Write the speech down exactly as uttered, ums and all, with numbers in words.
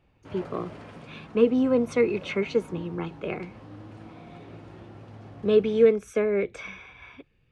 people. Maybe you insert your church's name right there. Maybe you insert